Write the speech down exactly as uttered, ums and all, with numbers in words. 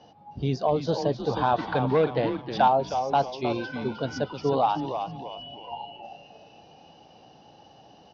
He is also said to have converted Charles Saatchi to conceptual art.